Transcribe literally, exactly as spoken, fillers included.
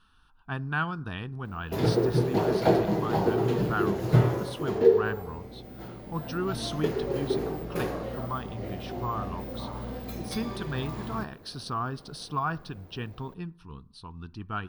and now and then, when I listlessly visited my lonely barrels with the swivel ramrods, or drew a sweet musical click from my English firelocks, it seemed to me that I exercised a slight and gentle influence on the debate.